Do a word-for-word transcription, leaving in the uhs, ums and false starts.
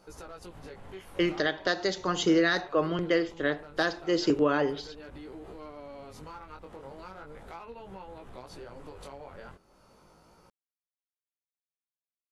El tractat és considerat com un dels tractats desiguals.